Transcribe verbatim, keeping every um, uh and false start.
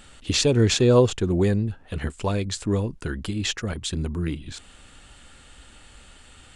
He set her sails to the wind, and her flags threw out their gay stripes in the breeze.